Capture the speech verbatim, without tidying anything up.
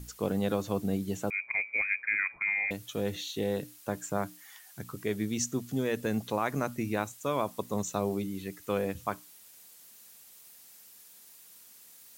skôr nerozhodne, ide sa čo ešte tak sa ako keby vystupňuje ten tlak na tých jazdcov a potom sa uvidí, že kto je fakt